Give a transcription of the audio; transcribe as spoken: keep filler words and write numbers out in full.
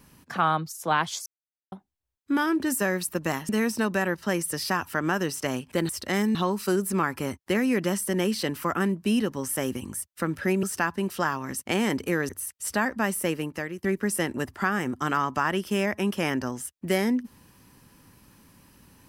com slash Mom deserves the best. There's no better place to shop for Mother's Day than in Whole Foods Market. They're your destination for unbeatable savings, from premium stopping flowers and irresistible. Start by saving thirty-three percent with Prime on all body care and candles. Then